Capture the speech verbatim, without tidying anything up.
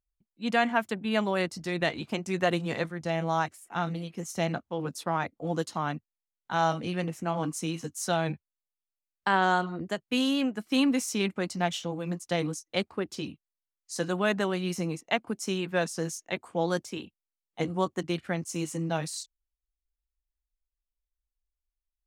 you don't have to be a lawyer to do that. You can do that in your everyday life. Um, and you can stand up for what's right all the time, um, even if no one sees it. So um, the theme, the theme this year for International Women's Day was equity. So the word that we're using is equity versus equality, and what the difference is in those